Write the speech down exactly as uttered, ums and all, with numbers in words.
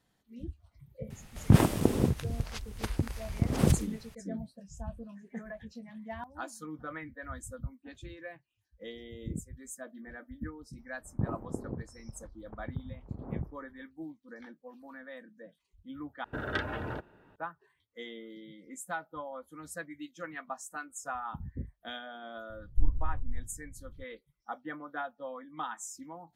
qui e si sente tutto interesse, invece che abbiamo stressato, non vedo l'ora che ce ne andiamo. Assolutamente no, è stato un piacere e siete stati meravigliosi, grazie della vostra presenza qui a Barile, nel cuore del Vulture, nel polmone verde in Lucania. E è stato, sono stati dei giorni abbastanza eh, turbati, nel senso che abbiamo dato il massimo